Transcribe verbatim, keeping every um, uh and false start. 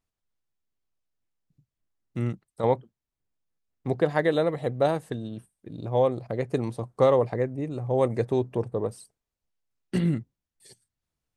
امم هو ممكن الحاجة اللي أنا بحبها في ال- اللي هو الحاجات المسكرة والحاجات دي اللي هو الجاتو والتورتة بس.